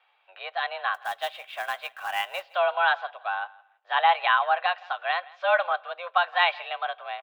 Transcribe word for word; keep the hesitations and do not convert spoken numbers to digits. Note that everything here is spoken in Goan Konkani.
गीत आनी नाचाच्या शिक्षणाची खऱ्यांनीच तळमळ आसा तुका जाल्यार ह्या वर्गाक सगळ्यांत चड म्हत्व दिवपाक जाय आशिल्लें मरे तुवें.